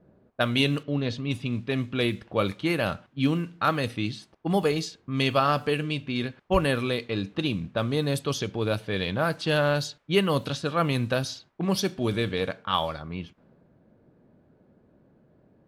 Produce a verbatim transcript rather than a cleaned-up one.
también un smithing template cualquiera y un amethyst, como veis, me va a permitir ponerle el trim. También esto se puede hacer en hachas y en otras herramientas, como se puede ver ahora mismo.